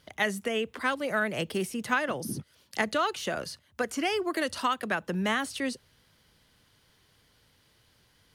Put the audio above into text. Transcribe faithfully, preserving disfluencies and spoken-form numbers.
as they proudly earn A K C titles at dog shows. But today we're going to talk about the Masters